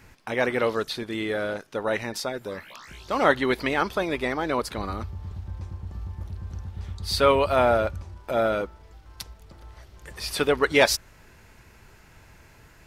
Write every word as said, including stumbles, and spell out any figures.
I got to get over to the uh, the right-hand side there. Don't argue with me. I'm playing the game. I know what's going on. So, uh, uh, so the yes.